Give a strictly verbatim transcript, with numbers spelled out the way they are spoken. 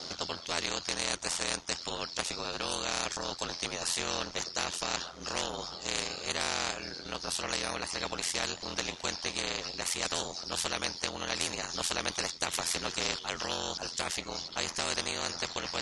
el portuario tiene antecedentes por tráfico de drogas, robo con intimidación, estafas, robos. Eh, era lo que nosotros le llamamos la jerga policial, un delincuente que le hacía todo, no solamente uno en la línea, no solamente la estafa, sino que al robo, al tráfico. Había estado detenido antes por el